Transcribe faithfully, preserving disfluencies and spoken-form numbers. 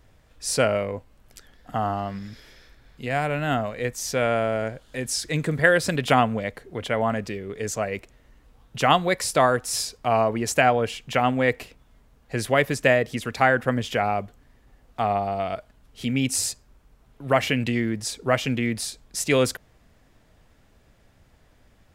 So, um, yeah, I don't know. It's uh, it's in comparison to John Wick, which I want to do, is like John Wick starts. Uh, we establish John Wick, his wife is dead. He's retired from his job. Uh, he meets Russian dudes. Russian dudes steal his